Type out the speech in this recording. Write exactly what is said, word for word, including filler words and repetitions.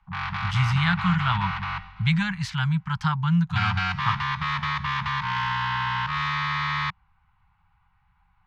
जिजिया कर लावप, बिगर इस्लामी प्रथा बंद करप.